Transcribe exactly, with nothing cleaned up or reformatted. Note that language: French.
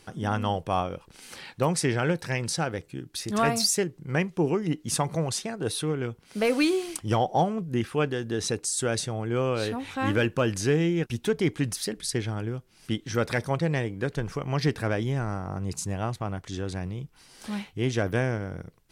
Ils en ont peur. Donc, ces gens-là traînent ça avec eux. Puis c'est très ouais. difficile. Même pour eux, ils sont conscients de ça, là. Ben oui. Ils ont honte, des fois, de, de cette situation-là. Je comprends. Ils veulent pas le dire. Puis tout est plus difficile pour ces gens-là. Puis je vais te raconter une anecdote. Une fois, moi, j'ai travaillé en, en itinérance pendant plusieurs années. Ouais. Et j'avais... Euh,